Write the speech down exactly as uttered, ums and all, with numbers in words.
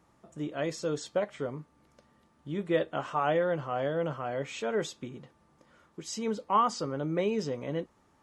the I S O spectrum, you get a higher and higher and a higher shutter speed, which seems awesome and amazing, and it